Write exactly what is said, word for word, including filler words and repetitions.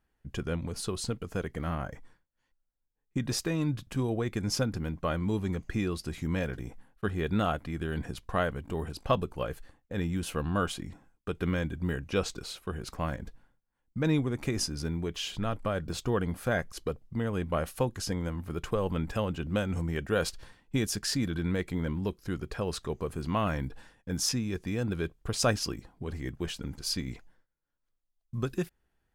to them with so sympathetic an eye. He disdained to awaken sentiment by moving appeals to humanity, for he had not, either in his private or his public life, any use for mercy, but demanded mere justice for his client. Many were the cases in which, not by distorting facts, but merely by focusing them for the twelve intelligent men whom he addressed, he had succeeded in making them look through the telescope of his mind and see at the end of it precisely what he had wished them to see. But if